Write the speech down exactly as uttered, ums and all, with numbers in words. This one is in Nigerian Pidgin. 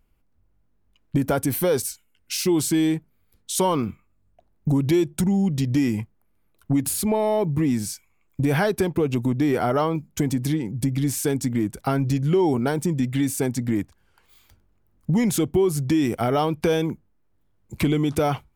The thirty-first show say sun go dey through the day with small breeze. The high temperature go dey around twenty-three degrees centigrade and the low nineteen degrees centigrade. Wind suppose dey around ten kilometers